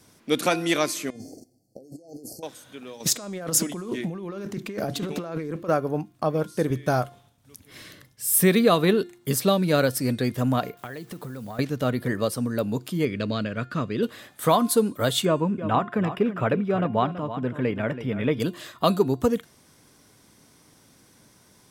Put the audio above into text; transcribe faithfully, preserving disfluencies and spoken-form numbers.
Notre admiration. இஸ்லாமிய அரசு குழு முழு உலகத்திற்கே அச்சுறுத்தலாக இருப்பதாகவும் அவர் தெரிவித்தார். சிரியாவில் இஸ்லாமிய அரசு என்று தம்மாய் அழைத்துக் கொள்ளும் ஆயுததாரிகள் வசமுள்ள முக்கிய இடமான ரக்காவில் பிரான்சும் ரஷ்யாவும் நாட்கணக்கில் கடுமையான வான் தாக்குதல்களை நடத்திய நிலையில் அங்கு முப்பது